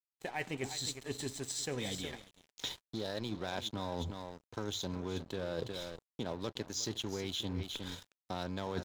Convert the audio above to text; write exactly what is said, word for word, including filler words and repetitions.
I think it's just it's just a silly idea. Yeah, any rational person would, uh, you know, look at the situation, uh, know it